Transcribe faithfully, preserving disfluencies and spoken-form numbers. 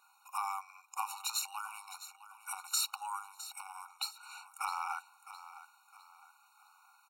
um, of just learning and, and exploring and uh, uh,